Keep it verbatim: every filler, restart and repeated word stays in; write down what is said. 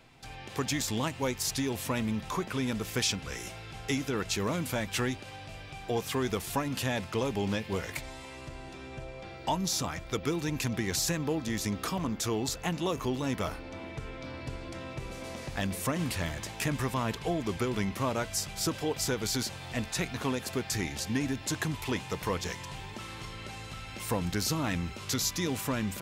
Produce lightweight steel framing quickly and efficiently, either at your own factory or through the FrameCAD global network. On-site, the building can be assembled using common tools and local labour. And FrameCAD can provide all the building products, support services and technical expertise needed to complete the project. From design to steel frame